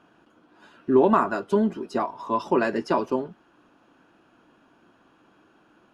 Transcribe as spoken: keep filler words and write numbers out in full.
罗马的宗主教和后来的教宗